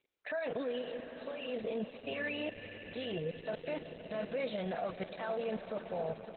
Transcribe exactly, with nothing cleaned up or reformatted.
Currently it plays in Serie D, the fifth division of Italian football.